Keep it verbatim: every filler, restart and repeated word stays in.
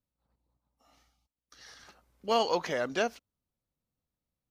Well, okay, I'm def